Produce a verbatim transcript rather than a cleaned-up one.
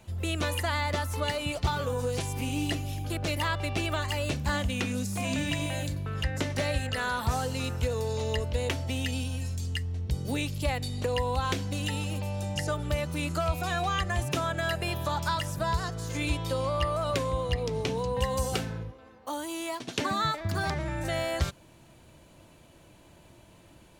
Be my side, that's where you always be. Keep it happy, be my aim, and you see. Today na holiday, baby. Weekend, oh happy. So make we go find one that's gonna be for Oxford Street, oh. Oh yeah, I'll come back.